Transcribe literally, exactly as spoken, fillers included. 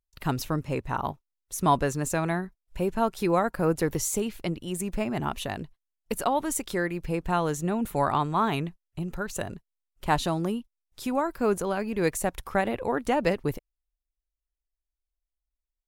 comes from PayPal. Small business owner? PayPal Q R codes are the safe and easy payment option. It's all the security PayPal is known for online, in person. Cash only? Q R codes allow you to accept credit or debit with